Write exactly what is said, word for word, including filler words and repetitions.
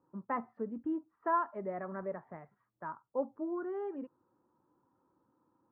un pezzo di pizza ed era una vera festa. Oppure mi